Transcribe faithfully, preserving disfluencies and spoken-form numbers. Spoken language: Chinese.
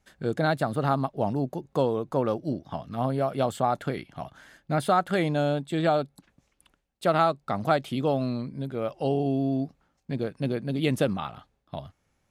呃，跟他讲说他网络购购购了物，好，然后要要刷退，好，那刷退呢就要叫他赶快提供那个 O 那个那个那个验证码了，好，